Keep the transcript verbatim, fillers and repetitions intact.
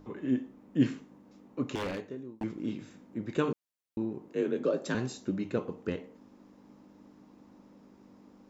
if if okay I tell you if if you become you eh got a chance to become a pet